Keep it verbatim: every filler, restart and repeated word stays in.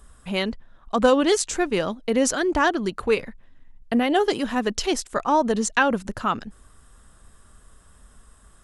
hand, although it is trivial, it is undoubtedly queer, and I know that you have a taste for all that is out of the common.